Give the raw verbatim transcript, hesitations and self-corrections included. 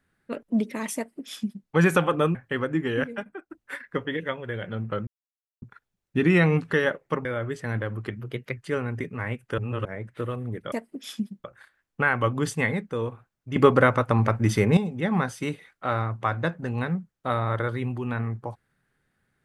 Eee, di kaset. Masih sempet non hebat juga ya. Iya. Kupikir kamu udah nggak nonton. Jadi yang kayak per habis yang ada bukit-bukit kecil nanti naik turun naik turun gitu. Ket Nah, bagusnya itu di beberapa tempat di sini dia masih uh, padat dengan uh, rerimbunan pohon